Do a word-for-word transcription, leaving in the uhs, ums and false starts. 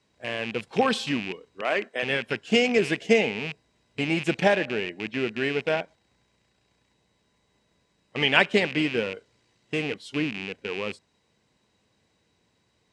And of course you would, right? And if a king is a king, he needs a pedigree. Would you agree with that? I mean, I can't be the king of Sweden if there was